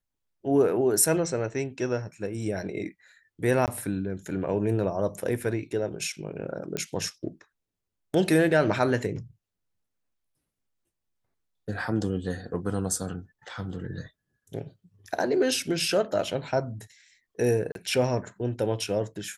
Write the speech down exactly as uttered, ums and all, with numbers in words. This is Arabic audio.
و- وسنة سنتين كده هتلاقيه يعني بيلعب في ال- في المقاولين العرب في أي فريق كده مش م- مش مشهور. ممكن يرجع المحلة تاني. الحمد لله ربنا نصرني الحمد لله. يعني مش مش شرط عشان حد آه، اتشهر وانت ما اتشهرتش